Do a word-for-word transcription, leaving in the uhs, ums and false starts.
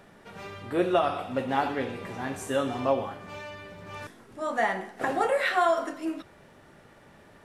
Good luck, but not really, because I'm still number one. Well then, I wonder how the ping pong